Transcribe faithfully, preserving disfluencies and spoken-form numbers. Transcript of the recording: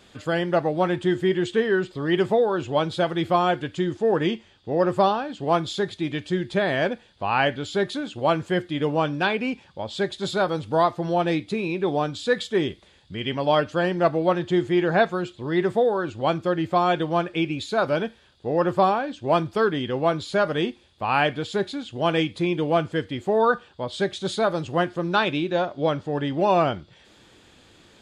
The framed upper one and two feeder steers, three to fours, one seventy-five to two forty. Four to fives, one sixty to two ten. Five to sixes, one fifty to one ninety, while six to sevens brought from one eighteen to one sixty. Medium and large frame number one and two feeder heifers, three to fours, one thirty-five to one eighty-seven. Four to fives, one thirty to one seventy. Five to sixes, one eighteen to one fifty-four, while six to sevens went from ninety to one forty-one.